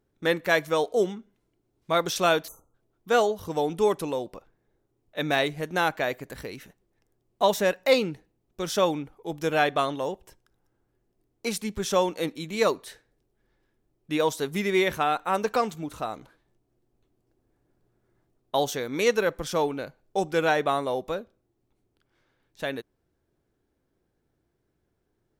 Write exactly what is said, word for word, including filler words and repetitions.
Men kijkt wel om, maar besluit wel gewoon door te lopen en mij het nakijken te geven. Als er één persoon op de rijbaan loopt, is die persoon een idioot, die als de Wiedeweerga aan de kant moet gaan. Als er meerdere personen op de rijbaan lopen, zijn het